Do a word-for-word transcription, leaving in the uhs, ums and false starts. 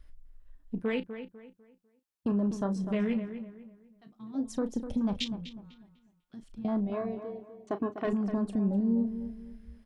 great, great, great, great, themselves very, very, have all sorts of connections. Left hand marriages, second cousins once removed.